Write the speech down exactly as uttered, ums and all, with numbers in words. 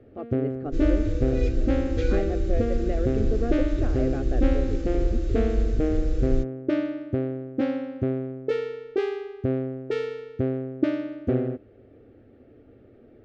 populist country. I have heard that Americans are rather shy about that sort of thing.